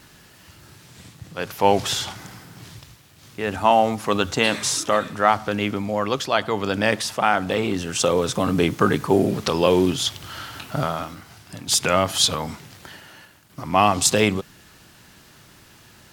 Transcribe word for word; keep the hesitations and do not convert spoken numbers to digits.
Let folks get home for the temps start dropping even more. It looks like over the next five days or so it's going to be pretty cool with the lows um, and stuff. So my mom stayed with